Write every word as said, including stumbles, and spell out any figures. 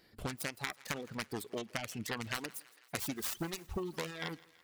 points on top, kind of looking like those old-fashioned German helmets. I see the swimming pool there,